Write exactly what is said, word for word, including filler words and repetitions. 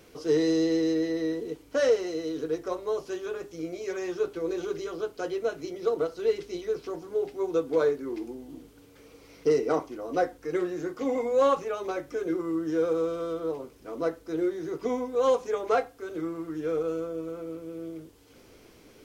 Hey, je vais commencer, je vais finir, et je tourne et je vire, je taille ma vigne, j'embrasse les filles, je chauffe mon four de bois et d'eau. Et en filant ma quenouille, je cours, en filant ma quenouille, en filant ma quenouille, je cours, en filant ma quenouille.